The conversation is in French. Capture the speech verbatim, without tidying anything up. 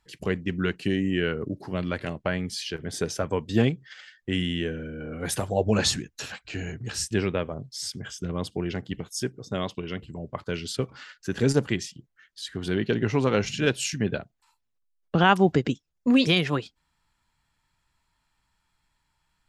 qui pourrait être débloqué euh, au courant de la campagne si jamais ça, ça va bien. Et euh, reste à voir pour la suite. Fait que, merci déjà d'avance. Merci d'avance pour les gens qui participent. Merci d'avance pour les gens qui vont partager ça. C'est très apprécié. Est-ce que vous avez quelque chose à rajouter là-dessus, mesdames? Bravo, Pépi. Oui. Bien joué.